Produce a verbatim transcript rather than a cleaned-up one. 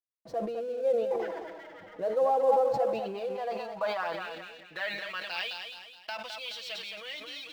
Sabihin yan eh. Nagawa mo bang sabihin na naging bayani dahil namatay? Tapos ngayon sasabihin mo, hindi,